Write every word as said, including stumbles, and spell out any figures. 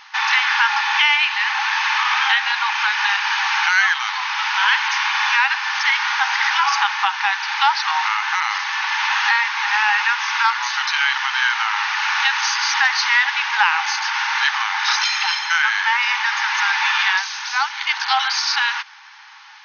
Meteen gaat trainen. We zijn er nog een uh, op gemaakt. Ja, dat betekent dat hij glas gaat pakken uit de klas openen. En uh, dat dat. Stagiaire meneer daar. Ja, dat is de stagiaire die plaatst. Die plaatst. Ja, dat mij dat het uh, die uh, vrouw die geeft alles. Uh,